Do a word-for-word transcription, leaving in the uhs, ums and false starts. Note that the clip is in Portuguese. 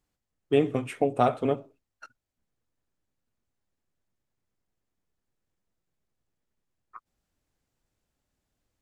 Bem, ponto de contato, né?